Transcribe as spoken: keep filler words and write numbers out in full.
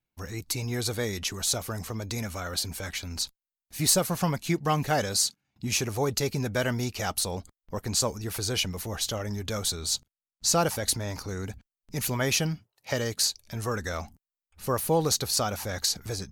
over eighteen years of age who are suffering from adenovirus infections. If you suffer from acute bronchitis, you should avoid taking the Better Me capsule or consult with your physician before starting your doses. Side effects may include inflammation, headaches, and vertigo. For a full list of side effects, visit